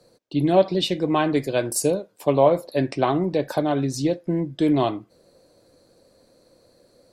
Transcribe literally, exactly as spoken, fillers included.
Die nördliche Gemeindegrenze verläuft entlang der kanalisierten Dünnern.